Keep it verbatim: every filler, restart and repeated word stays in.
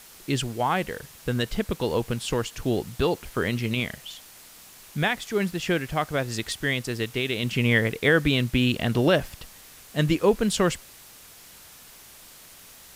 is wider than the typical open source tool built for engineers. Max joins the show to talk about his experience as a data engineer at Airbnb and Lyft, and the open source